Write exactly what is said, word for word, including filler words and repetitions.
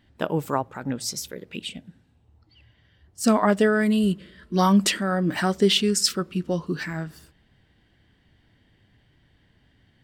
the overall prognosis for the patient. So are there any long-term health issues for people who have